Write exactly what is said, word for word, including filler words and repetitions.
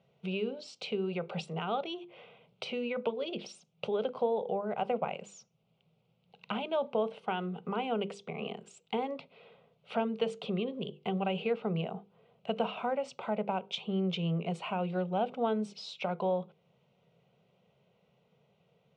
views, to your personality, to your beliefs, political or otherwise. I know both from my own experience and from this community and what I hear from you that the hardest part about changing is how your loved ones struggle